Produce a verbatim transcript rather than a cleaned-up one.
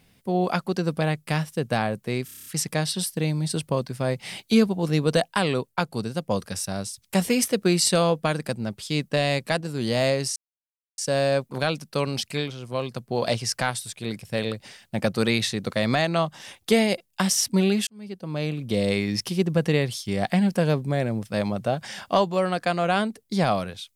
που ακούτε εδώ πέρα κάθε Τετάρτη, φυσικά στο streaming, στο Spotify ή οπουδήποτε αλλού ακούτε τα podcast σας. Καθίστε πίσω, πάρτε κάτι να πιείτε, κάντε δουλειές, βγάλετε τον σκύλο σας βόλτα που έχει σκάσει το σκύλο και θέλει να κατουρίσει το καημένο, και ας μιλήσουμε για το male gaze και για την πατριαρχία. Ένα από τα αγαπημένα μου θέματα, όπου μπορώ να κάνω rant για ώρες.